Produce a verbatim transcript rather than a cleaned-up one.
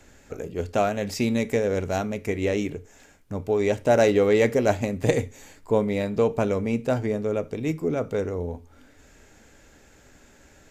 Yo estaba en el cine que de verdad me quería ir. No podía estar ahí. Yo veía que la gente comiendo palomitas, viendo la película, pero